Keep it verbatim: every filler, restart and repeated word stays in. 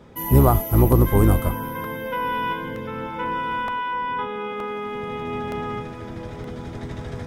നീ വാ, നമുക്കൊന്ന് പോയി നോക്കാം.